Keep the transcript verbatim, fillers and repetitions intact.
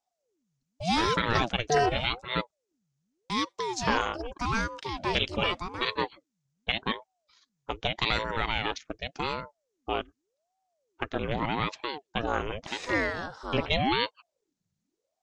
ये हमारा फैक्टर है। ये पीछे कलाम के दिल की बात है ना, अब तक कलाम हमारे राष्ट्रपति थे और अटल बिहारी वाजपेयी प्रधानमंत्री थे, लेकिन